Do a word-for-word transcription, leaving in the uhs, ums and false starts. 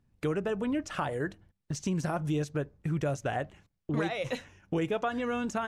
Go to bed when you're tired. It seems obvious, but who does that? Wake, right. Wake up on your own time.